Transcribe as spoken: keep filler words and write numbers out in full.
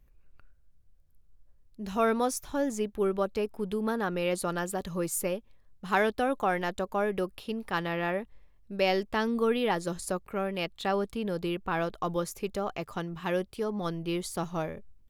ধৰ্মস্থল যি পূৰ্বতে কুডুমা নামেৰে জনাজাত হৈছে ভাৰতৰ কৰ্ণাটকৰ দক্ষিণ কানাড়াৰ বেলটাংগড়ি ৰাজহচক্ৰৰ নেত্ৰাৱতী নদীৰ পাৰত অৱস্থিত এখন ভাৰতীয় মন্দিৰ চহৰ।